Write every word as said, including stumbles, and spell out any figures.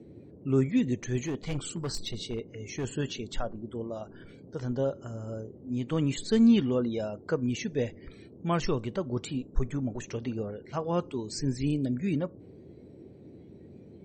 鲁豫的追剧听苏巴斯切切学说切差的多了，这他的呃，你多你生意罗里啊，跟你去呗，马上给他过去，不就忙过去找这个，他话都甚至那么远呢。